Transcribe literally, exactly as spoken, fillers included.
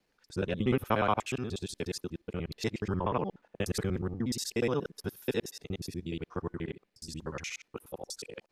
So that the five options is just if the your model, and it's going to rescale it to fit into the appropriate ZBrush with false scale.